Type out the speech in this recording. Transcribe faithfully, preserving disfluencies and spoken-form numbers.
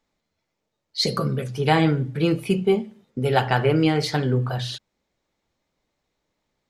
Se convertirá en príncipe de la Academia de San Lucas.